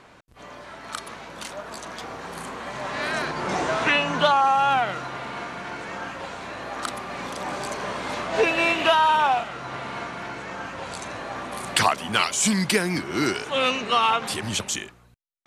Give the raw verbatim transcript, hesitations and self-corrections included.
핑인가? 핑인가?卡迪娜熏干鹅，天命上市。